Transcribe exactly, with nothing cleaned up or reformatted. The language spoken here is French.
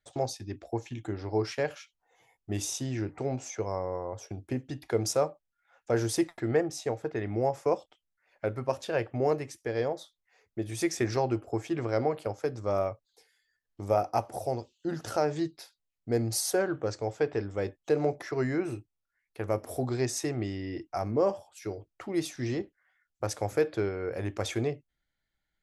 forcément, c'est des profils que je recherche, mais si je tombe sur un sur une pépite comme ça, enfin, je sais que même si, en fait, elle est moins forte, elle peut partir avec moins d'expérience, mais tu sais que c'est le genre de profil vraiment qui, en fait, va va apprendre ultra vite, même seule, parce qu'en fait, elle va être tellement curieuse qu'elle va progresser, mais à mort, sur tous les sujets, parce qu'en fait, heu, elle est passionnée.